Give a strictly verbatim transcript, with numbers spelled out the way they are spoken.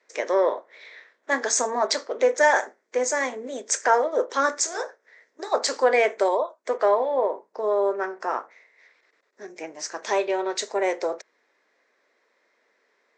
けど、なんかそのチョコデザ、デザインに使うパーツのチョコレートとかを、こうなんか、なんていうんですか、大量のチョコレートを